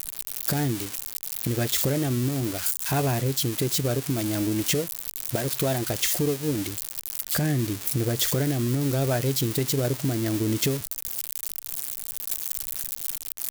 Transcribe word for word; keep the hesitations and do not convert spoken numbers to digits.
kandi nibakikorana munonga haba hariho ekintu eki barikumanya ngu nikyo barikutwara nka kikuru obundi kandi nibakikorana munonga haba hariho ekintu eki barikumanya ngu nikyo